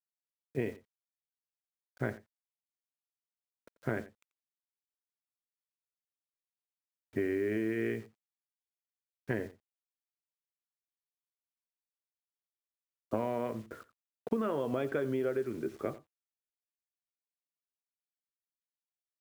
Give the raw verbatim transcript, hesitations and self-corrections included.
ええ、はい、はい。へえ、ええ。ああ、コナンは毎回見られるんですか？